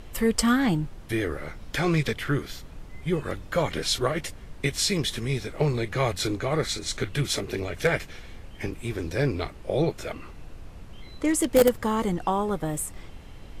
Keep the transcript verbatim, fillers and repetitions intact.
Through time. Vera, tell me the truth. You're a goddess, right? It seems to me that only gods and goddesses could do something like that, and even then not all of them. There's a bit of God in all of us,